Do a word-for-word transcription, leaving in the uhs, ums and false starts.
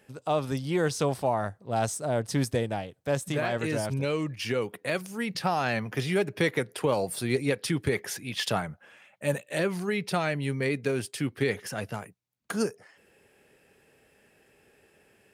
of the year so far last uh, Tuesday night. Best team that I ever drafted. That is no joke. Every time, because you had to pick at twelve, so you, you had two picks each time. And every time you made those two picks, I thought, good.